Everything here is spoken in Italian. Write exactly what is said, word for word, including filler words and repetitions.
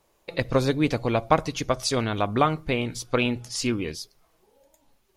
È proseguita con la partecipazione alla Blancpain Sprint Series.